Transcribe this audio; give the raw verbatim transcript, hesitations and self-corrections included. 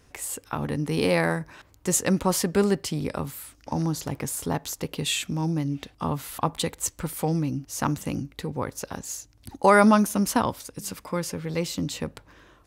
out in the air. This impossibility of almost like a slapstickish moment of objects performing something towards us or amongst themselves. It's of course a relationship